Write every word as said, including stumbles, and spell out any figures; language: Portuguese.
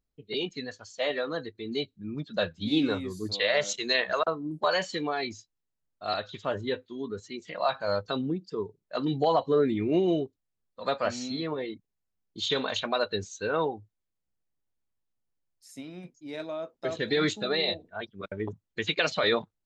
Dependente nessa série, ela não é dependente muito da Dina, do, do Isso, é. Jesse, né? Ela não parece mais a que fazia tudo, assim, sei lá, cara. Ela tá muito. Ela não bola plano nenhum, só vai pra Sim, cima e, e chama, é chamada atenção. sim, e ela tá Percebeu isso também? É? muito. Ai, que maravilha. Pensei que era só eu.